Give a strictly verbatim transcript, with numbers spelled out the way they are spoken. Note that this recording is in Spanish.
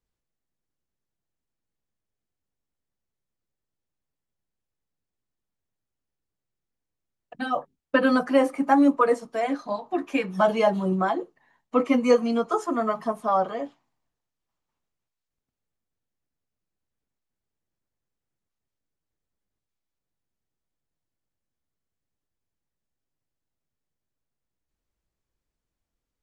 Pero, pero ¿no crees que también por eso te dejó? Porque barrías muy mal. Porque en diez minutos uno no alcanza a barrer.